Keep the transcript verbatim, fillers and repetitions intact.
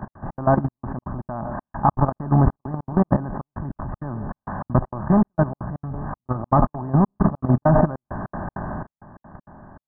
הממשלה היא זו שמחליטה אך ורק אלו מסורים אומרים, אלה צריך להתחשב בצרכים של האזרחים ברמת האוריינות והמידע של האזרחים.